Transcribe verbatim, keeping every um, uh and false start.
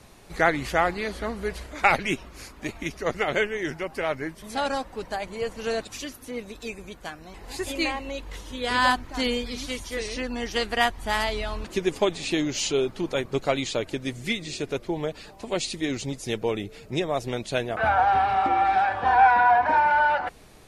Kalisanie są wytrwali i to należy już do tradycji. Co roku tak jest, że wszyscy ich witamy. Wszystkie... I mamy kwiaty i się cieszymy, że wracają. Kiedy wchodzi się już tutaj do Kalisza, kiedy widzi się te tłumy, to właściwie już nic nie boli. Nie ma zmęczenia.